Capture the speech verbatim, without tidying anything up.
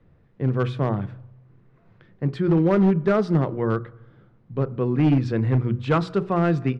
in verse five. And to the one who does not work, but believes in him who justifies the